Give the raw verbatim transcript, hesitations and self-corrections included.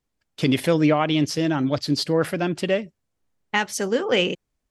Can you fill the audience in on what's in store for them today? Absolutely.